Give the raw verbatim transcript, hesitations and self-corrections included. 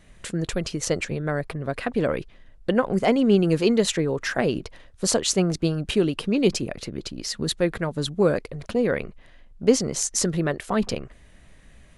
from the twentieth century American vocabulary, but not with any meaning of industry or trade, for such things being purely community activities were spoken of as work and clearing. Business simply meant fighting.